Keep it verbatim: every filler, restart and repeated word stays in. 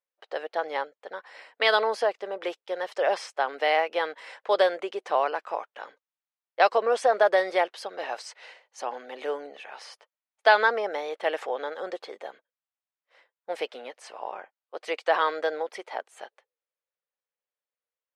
över tangenterna medan hon sökte med blicken efter Östanvägen på den digitala kartan. Jag kommer att sända den hjälp som behövs, sa hon med lugn röst. Stanna med mig i telefonen under tiden. Hon fick inget svar och tryckte handen mot sitt headset.